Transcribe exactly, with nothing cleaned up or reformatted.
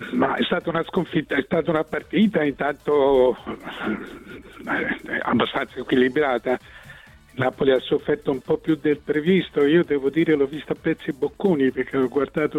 Ma è stata una sconfitta, è stata una partita intanto eh, abbastanza equilibrata. Napoli ha sofferto un po' più del previsto, io devo dire l'ho vista a pezzi bocconi perché ho guardato